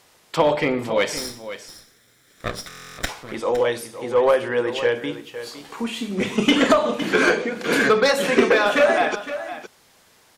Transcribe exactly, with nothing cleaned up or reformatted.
Talking voice. Talking voice. He's always he's always really chirpy. Pushing me. The best thing about